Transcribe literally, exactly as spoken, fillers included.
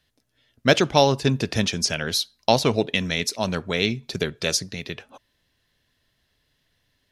Metropolitan Detention Centers also hold inmates on their way to their designated home.